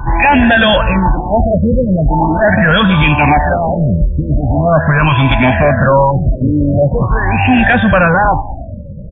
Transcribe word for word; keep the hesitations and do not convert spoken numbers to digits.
escándalo en la comunidad geológica internacional. No nos cuidamos entre nosotros. Es un caso para la